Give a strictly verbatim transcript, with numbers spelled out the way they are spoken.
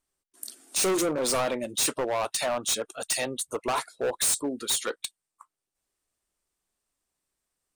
Children residing in Chippewa Township attend the Black Hawk School District.